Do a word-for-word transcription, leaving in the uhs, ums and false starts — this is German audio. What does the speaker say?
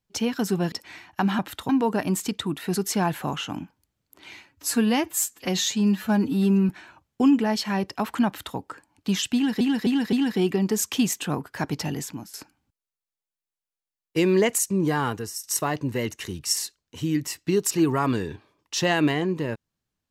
Therese wirkt am Harpf-Tromburger Institut für Sozialforschung. Zuletzt erschien von ihm »Ungleichheit auf Knopfdruck. Die Spielregeln des Keystroke-Kapitalismus«. Im letzten Jahr des Zweiten Weltkriegs hielt Beardsley Rummel, Chairman der